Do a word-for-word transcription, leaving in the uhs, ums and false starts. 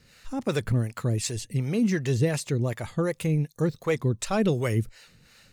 top of the current crisis, a major disaster like a hurricane, earthquake, or tidal wave